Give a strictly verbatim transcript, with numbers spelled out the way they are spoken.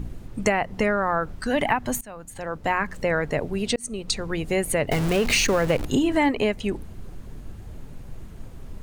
that there are good episodes that are back there that we just need to revisit and make sure that even if you